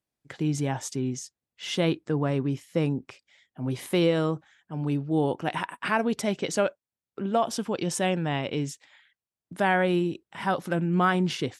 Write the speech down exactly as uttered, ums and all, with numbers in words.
Ecclesiastes shape the way we think and we feel and we walk? Like, h- how do we take it? So lots of what you're saying there is very helpful and mind shifting.